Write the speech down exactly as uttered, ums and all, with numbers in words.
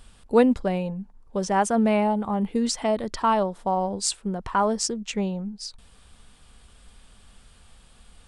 Gwynplaine was as a man on whose head a tile falls from the palace of dreams.